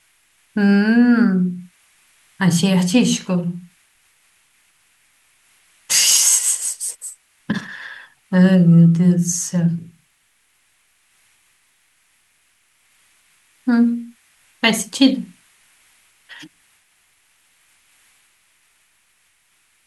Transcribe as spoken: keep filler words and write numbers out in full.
Hum, achei artístico. Ai, meu Deus do céu. Hum, faz sentido.